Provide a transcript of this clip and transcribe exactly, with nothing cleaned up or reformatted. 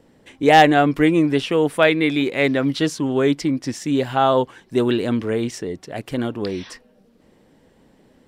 Yeah, and I'm bringing the show finally, and I'm just waiting to see how they will embrace it. I cannot wait.